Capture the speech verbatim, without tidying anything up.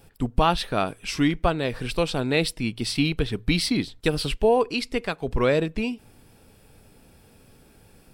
του Πάσχα σου είπανε Χριστός Ανέστη και εσύ είπες επίσης? Και θα σας πω, είστε κακοπροαίρετοι